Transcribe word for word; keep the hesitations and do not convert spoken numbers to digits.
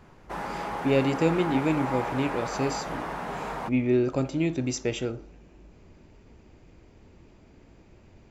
we are determined even with our finite resources we will continue to be special